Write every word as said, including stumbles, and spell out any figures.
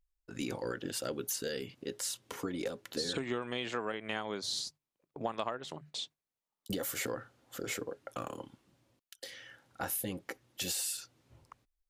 the hardest, I would say. It's pretty up there. So your major right now is one of the hardest ones? Yeah, for sure. For sure. Um, I think just